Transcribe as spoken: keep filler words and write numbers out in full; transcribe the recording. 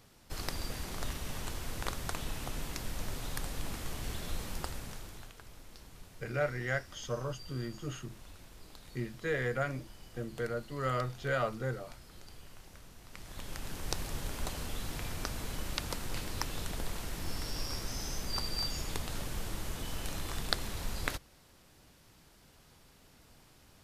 Belarriak zorroztu dituzu, irteeran temperatura hartzea aldera.